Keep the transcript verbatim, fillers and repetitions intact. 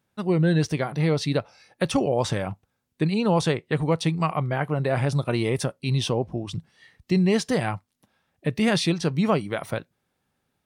ryger med næste gang, det kan jeg også sige dig, er to årsager. Den ene årsag, jeg kunne godt tænke mig at mærke, hvordan det er at have sådan en radiator inde i soveposen. Det næste er, at det her shelter, vi var i i hvert fald,